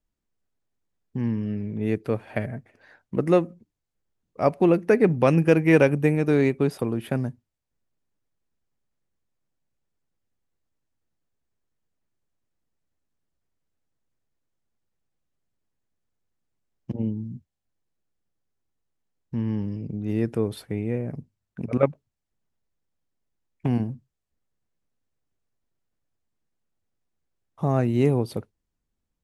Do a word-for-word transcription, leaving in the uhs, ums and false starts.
हम्म, ये तो है। मतलब आपको लगता है कि बंद करके रख देंगे तो ये कोई सोल्यूशन है? हम्म। हम्म, ये तो सही है। मतलब। हम्म। हाँ, ये हो सकता।